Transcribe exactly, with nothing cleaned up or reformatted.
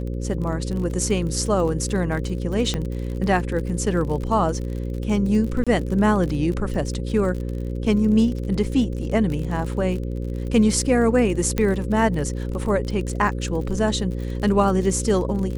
said Marston with the same slow and stern articulation, and after a considerable pause, "can you prevent the malady you profess to cure? Can you meet and defeat the enemy halfway? Can you scare away the spirit of madness before it takes actual possession, and while it is still only